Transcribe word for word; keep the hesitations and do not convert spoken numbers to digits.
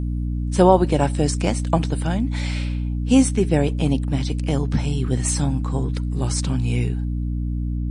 So while we get our first guest onto the phone, here's the very enigmatic L P with a song called Lost on You.